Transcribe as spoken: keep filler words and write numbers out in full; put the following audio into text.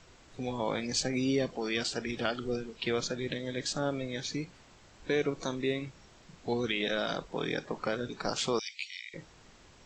como en esa guía podía salir algo de lo que iba a salir en el examen y así, pero también podría, podía tocar el caso de que